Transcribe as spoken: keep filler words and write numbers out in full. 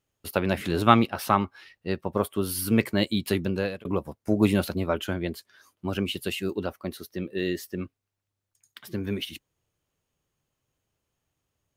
zostawię na chwilę z wami, a sam po prostu zmyknę i coś będę regulował. Pół godziny ostatnio walczyłem, więc może mi się coś uda w końcu z tym, z tym, z tym wymyślić.